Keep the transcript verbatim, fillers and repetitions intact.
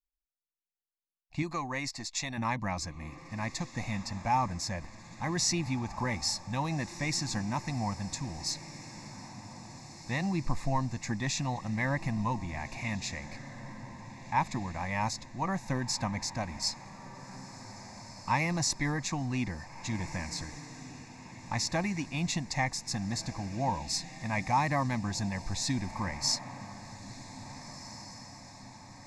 Hugo raised his chin and eyebrows at me, and I took the hint and bowed and said, "I receive you with grace, knowing that faces are nothing more than tools." Then we performed the traditional American Mobiac handshake. Afterward I asked, "What are third stomach studies?" "I am a spiritual leader," Judith answered. "I study the ancient texts and mystical worlds, and I guide our members in their pursuit of grace."